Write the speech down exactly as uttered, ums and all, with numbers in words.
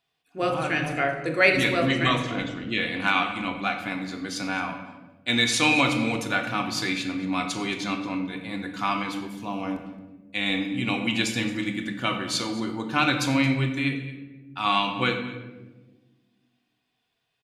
Wealth transfer, the greatest yeah, wealth transfer. wealth transfer. Yeah, and how, you know, black families are missing out. And there's so much more to that conversation. I mean, Montoya jumped on the end, the comments were flowing, and, you know, we just didn't really get the coverage. So we're, we're kind of toying with it, um, but